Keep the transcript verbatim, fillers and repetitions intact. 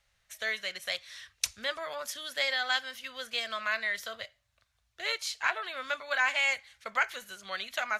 Thursday to say, remember on Tuesday the eleventh you was getting on my nerves so bad. Bitch, I don't even remember what I had for breakfast this morning. You talking about